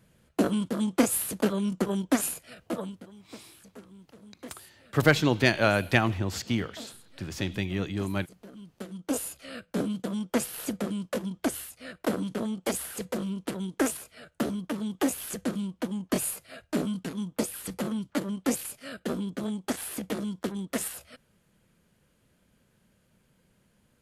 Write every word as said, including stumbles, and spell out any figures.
Professional da uh, downhill skiers do the same thing. You, you might.